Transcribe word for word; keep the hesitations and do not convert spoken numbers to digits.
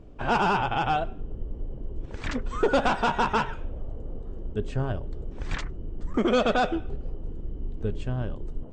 The child. The child.